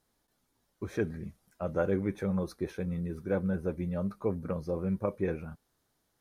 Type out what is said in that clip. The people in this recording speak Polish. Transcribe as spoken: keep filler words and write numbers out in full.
Usiedli, a Darek wyciągnął z kieszeni niezgrabne zawiniątko w brązowym papierze.